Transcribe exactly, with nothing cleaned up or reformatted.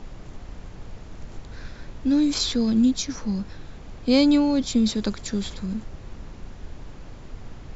Ну и все, ничего, я не очень все так чувствую.